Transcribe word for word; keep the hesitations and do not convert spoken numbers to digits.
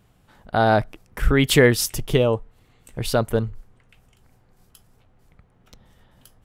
uh, creatures to kill or something.